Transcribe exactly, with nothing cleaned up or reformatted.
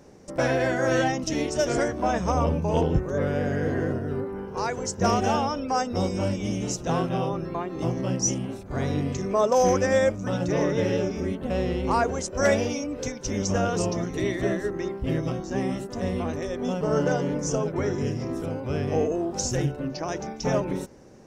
Spare, and Jesus heard my humble prayer. I was down on my knees, down on my knees, praying to my Lord every day. I was praying to Jesus to hear me please and take my heavy burdens away. Oh, Satan tried to tell me